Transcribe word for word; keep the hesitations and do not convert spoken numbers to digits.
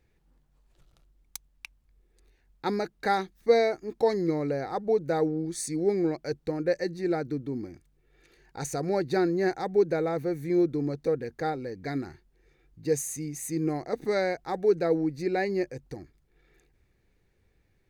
Ameka ƒe ŋkɔ nyɔ le abodawu si woŋlɔ etɔ̃ ɖe edzi la dodome. Asamoah Gyan nye abodala veviwo dometɔ ɖeka le Ghana. Dzesi si nɔ eƒe abodawu dzi lae nye etɔ̃.